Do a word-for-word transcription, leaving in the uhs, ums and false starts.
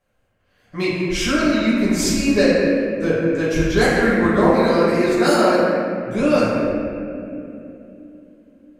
I mean, surely you can see that the, the trajectory we're going on is not good.